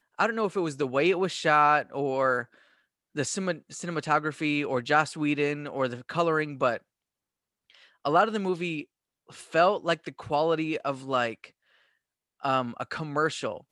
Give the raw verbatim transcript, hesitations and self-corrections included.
I don't know if it was the way it was shot or the cinema, cinematography or Joss Whedon or the coloring, but a lot of the movie felt like the quality of like um, a commercial